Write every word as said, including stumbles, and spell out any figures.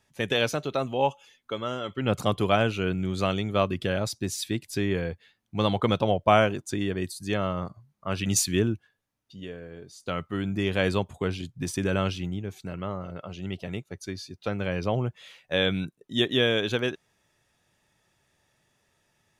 C'est intéressant tout le temps de voir comment un peu notre entourage nous enligne vers des carrières spécifiques. Euh, moi, dans mon cas, mettons, mon père il avait étudié en, en génie civil. Puis euh, c'était un peu une des raisons pourquoi j'ai décidé d'aller en génie, là, finalement, en, en génie mécanique. Fait que c'est toute une raison. Là. Euh, y a, y a, j'avais...